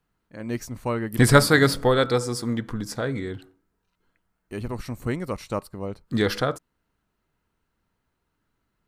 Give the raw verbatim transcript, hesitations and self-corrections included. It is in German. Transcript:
In der nächsten Folge geht Jetzt hast du ja gespoilert, dass es um die Polizei geht. Ja, ich habe doch schon vorhin gesagt, Staatsgewalt. Ja, Staats...